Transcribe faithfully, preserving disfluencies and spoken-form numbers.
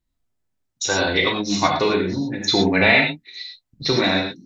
Giờ thì ông hỏi tôi đúng là chùm rồi đấy. Nói chung là